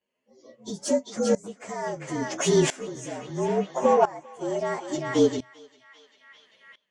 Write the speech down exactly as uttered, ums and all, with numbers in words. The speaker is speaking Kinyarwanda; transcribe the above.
icyo tuzi kandi twifuza ni uko watera imbere